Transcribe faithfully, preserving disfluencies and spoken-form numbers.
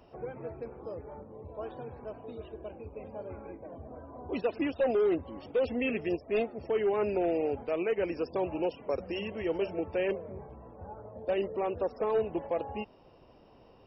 Durante esse tempo todo, quais são os desafios que o partido tem estado a enfrentar? Os desafios são muitos. dois mil e vinte e cinco foi o ano da legalização do nosso partido e, ao mesmo tempo, da implantação do partido